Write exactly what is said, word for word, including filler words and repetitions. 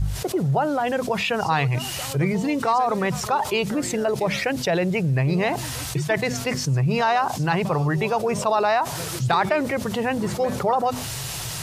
देखिए one liner question आए हैं रीजनिंग का और मैथ्स का, एक भी सिंगल क्वेश्चन चैलेंजिंग नहीं है, स्टैटिस्टिक्स नहीं आया, ना ही प्रोबेबिलिटी का कोई सवाल आया, डाटा इंटरप्रिटेशन जिसको थोड़ा बहुत